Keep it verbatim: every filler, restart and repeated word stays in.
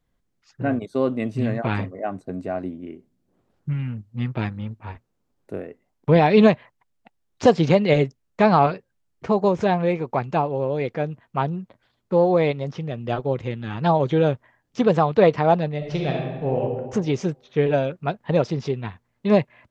那是，你说年轻人要怎明白，么样成家立业？嗯，明白明白。对，不会啊，因为这几天也刚好透过这样的一个管道，我我也跟蛮多位年轻人聊过天的啊。那我觉得基本上我对台湾的年轻人，我自己是觉得蛮很有信心的，因为